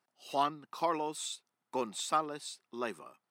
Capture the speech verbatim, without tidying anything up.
Juan Carlos Gonzalez Leiva.